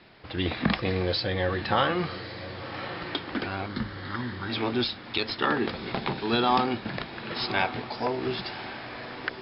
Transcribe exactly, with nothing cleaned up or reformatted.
To be cleaning this thing every time. Um, well, might as well just get started. Put the lid on, snap it closed.